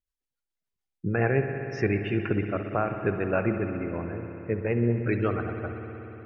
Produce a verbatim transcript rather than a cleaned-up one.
Meret si rifiuta di far parte della ribellione e venne imprigionata.